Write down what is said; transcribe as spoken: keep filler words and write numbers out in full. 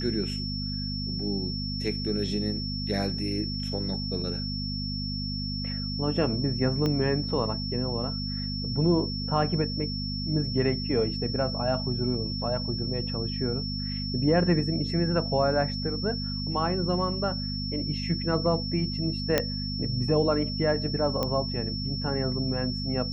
görüyorsun bu teknolojinin geldiği son noktaları? Hocam biz yazılım mühendisi olarak genel olarak bunu takip etmemiz gerekiyor. İşte biraz ayak uyduruyoruz, ayak uydurmaya çalışıyoruz. Bir yerde bizim işimizi de kolaylaştırdı ama aynı zamanda yani iş yükünü azalttığı için işte bize olan ihtiyacı biraz azaltıyor. Yani bin tane yazılım mühendisini yap